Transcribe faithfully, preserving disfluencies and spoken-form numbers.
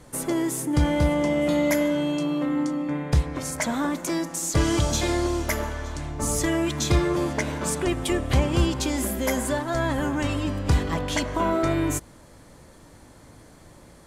His name. We started searching, searching scripture pages. There's a